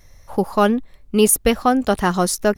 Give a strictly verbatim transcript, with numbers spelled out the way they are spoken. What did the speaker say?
শোষণ, নিষ্পেষণ তথা হস্তক্ষেপ